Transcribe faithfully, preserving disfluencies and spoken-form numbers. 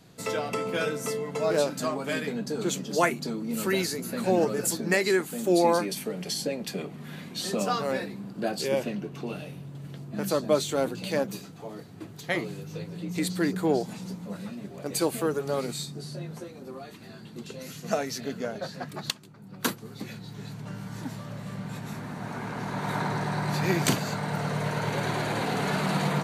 Job because we're watching yeah. Tom what Petty. Are you do? Just, just white, do, you know, freezing, cold. It's to, negative four. It's easiest for him to sing to. So Tom right. that's yeah. the thing to play. That's our bus driver, Kent. Hey, he's pretty cool. Until further notice. Oh, he's a good guy. Jeez.